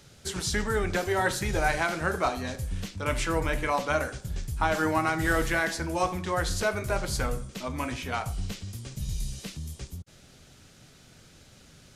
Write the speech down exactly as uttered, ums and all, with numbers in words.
It's from Subaru and W R C that I haven't heard about yet that I'm sure will make it all better. Hi everyone, I'm Euro Jackson. Welcome to our seventh episode of Money Shot.